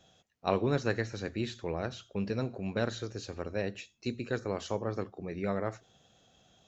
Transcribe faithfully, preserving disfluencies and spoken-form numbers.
Algunes d'aquestes epístoles contenen converses de xafardeig típiques de les obres del comediògraf.